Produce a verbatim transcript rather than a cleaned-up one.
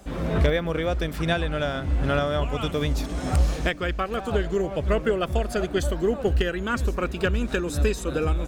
che abbiamo arrivato in finale e non, la, non l'avevamo potuto vincere. Ecco, hai parlato del gruppo, proprio la forza di questo gruppo che è rimasto praticamente lo stesso dell'anno